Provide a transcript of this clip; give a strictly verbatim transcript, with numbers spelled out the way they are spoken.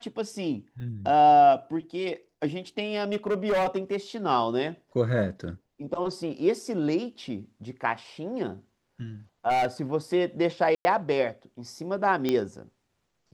tipo assim, hum. uh, porque a gente tem a microbiota intestinal, né? Correto. Então, assim, esse leite de caixinha, hum. uh, se você deixar ele aberto em cima da mesa,